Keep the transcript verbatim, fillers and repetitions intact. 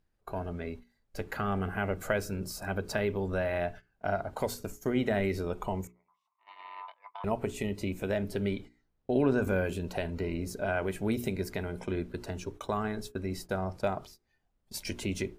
economy to come and have a presence, have a table there uh, across the three days of the conference, an opportunity for them to meet all of the Verge attendees, uh, which we think is going to include potential clients for these startups, strategic